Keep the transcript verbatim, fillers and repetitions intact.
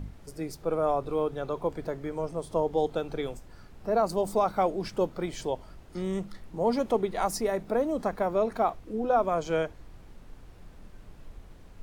z prvého a druhého dňa dokopy, tak by možno z toho bol ten triumf. Teraz vo Flachau už to prišlo. Mm, môže to byť asi aj pre ňu taká veľká úľava, že